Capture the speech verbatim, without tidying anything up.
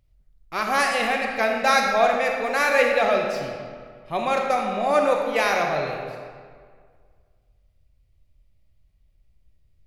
अहाँ एहन गन्दा घरमे कोना रहि रहल छी? हमर तऽ मोन ओकिया रहल अछि।